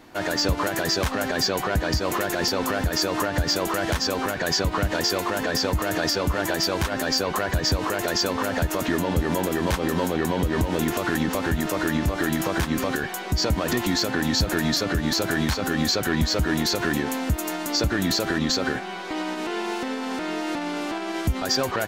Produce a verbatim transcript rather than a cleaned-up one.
Crack, I sell crack, I sell crack, I sell crack, I sell crack, I sell crack, I sell crack, I sell crack, I sell crack, I sell crack, I sell crack, I sell crack, I sell crack, I sell crack, I sell crack, I sell crack, I sell crack, I fuck your mama, your mama, your mama, your mama, your mama, your mama, you fucker, you fucker, you fucker, you fucker, you fucker, you fucker. Suck my dick, you sucker, you sucker, you sucker, you sucker, you sucker, you sucker, you sucker, you sucker, you sucker, you sucker, you sucker. I sell crack.